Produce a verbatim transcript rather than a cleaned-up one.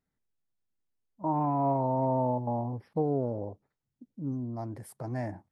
ああ、そう、うんなんですかね。